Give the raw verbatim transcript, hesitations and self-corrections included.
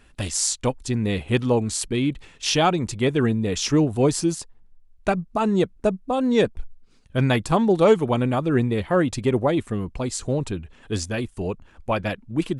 They stopped in their headlong speed, shouting together in their shrill voices, "The Bunyip! The Bunyip!" And they tumbled over one another in their hurry to get away from a place haunted, as they thought, by that wicked